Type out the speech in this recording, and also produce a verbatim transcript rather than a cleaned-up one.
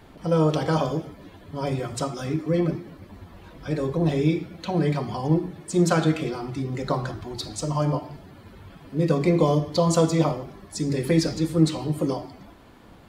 Hello， 大家好，我係楊澤禮 Raymond 喺度恭喜通利琴行尖沙咀旗艦店嘅鋼琴部重新開幕。呢度經過裝修之後，佔地非常之寬敞闊落，